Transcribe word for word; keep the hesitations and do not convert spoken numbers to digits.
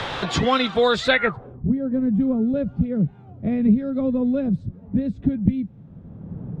twenty-four seconds. We are going to do a lift here, and here go the lifts. This could be